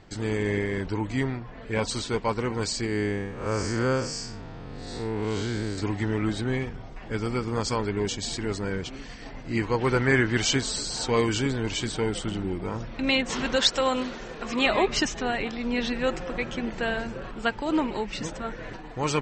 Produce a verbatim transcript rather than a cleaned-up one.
другим и отсутствие потребности с другими людьми, это, это на самом деле очень серьезная вещь. И в какой-то мере вершить свою жизнь, вершить свою судьбу, да. Имеется в виду, что он вне общества или не живет по каким-то законам общества? Можно